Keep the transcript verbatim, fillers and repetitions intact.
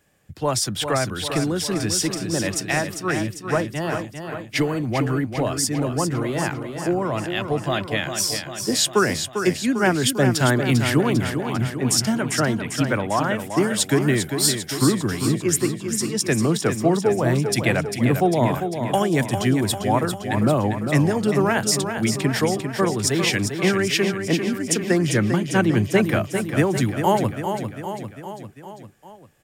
Plus, subscribers Plus, can listen to sixty minutes ad-free right now. Join Wondery Plus in the Wondery app or on Apple Podcasts. This spring, if you'd rather spend time enjoying your life instead of trying to keep it alive, there's good news. TruGreen is the easiest and most affordable way to get a beautiful lawn. All you have to do is water and mow, and they'll do the rest. Weed control, fertilization, aeration, and even some things you might not even think of. They'll do all of it.